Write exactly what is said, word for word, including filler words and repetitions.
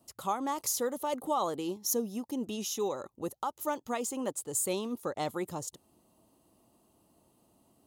CarMax certified quality so you can be sure with upfront pricing that's the same for every customer.